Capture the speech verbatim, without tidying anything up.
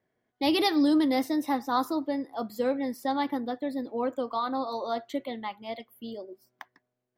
Negative luminescence has also been observed in semiconductors in orthogonal electric and magnetic fields.